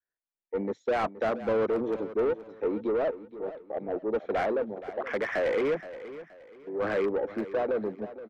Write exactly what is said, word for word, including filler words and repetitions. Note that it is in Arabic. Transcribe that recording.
ان الساعه بتاعت باور رينجرز ديت هيجي وقت وهتبقى موجوده في العالم وهتبقى حاجه حقيقيه، وهيبقى في فعلا الناس